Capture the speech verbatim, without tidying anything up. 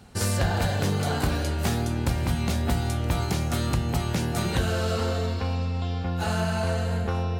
No, I